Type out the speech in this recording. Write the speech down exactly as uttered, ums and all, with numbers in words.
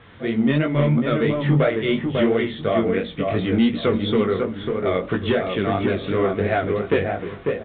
a minimum of a two by eight joist on this because you need some sort of uh, projection on this in order to have it fit.